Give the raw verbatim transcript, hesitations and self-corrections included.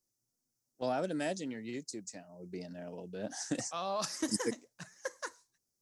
Well, I would imagine your YouTube channel would be in there a little bit. Oh.